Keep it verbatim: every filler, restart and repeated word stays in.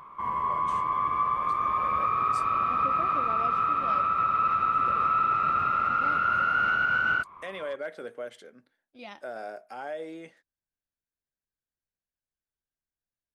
Anyway, back to the question. Yeah. Uh, I